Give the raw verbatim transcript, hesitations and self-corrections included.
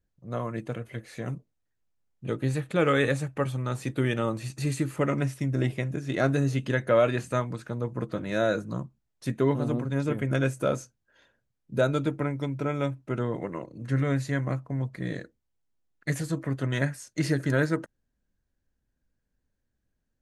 Una bonita reflexión. Lo que dices, claro, e- esas personas sí tuvieron, sí, sí, sí fueron este, inteligentes y antes de siquiera acabar ya estaban buscando oportunidades, ¿no? Si tú buscas Ujú, oportunidades al sí. final estás dándote para encontrarlas, pero bueno, yo lo decía más como que estas oportunidades, y si al final esa